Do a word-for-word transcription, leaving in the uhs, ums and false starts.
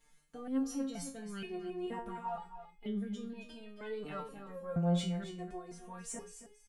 The lambs had just been lighted in the upper hall, and Virginia came running out of the room when she heard the boy's voices.